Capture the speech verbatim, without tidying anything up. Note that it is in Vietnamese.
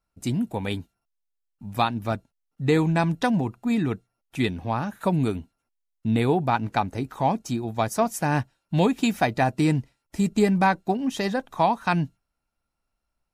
chính của mình. Vạn vật đều nằm trong một quy luật chuyển hóa không ngừng. Nếu bạn cảm thấy khó chịu và xót xa mỗi khi phải trả tiền, thì tiền bạc cũng sẽ rất khó khăn.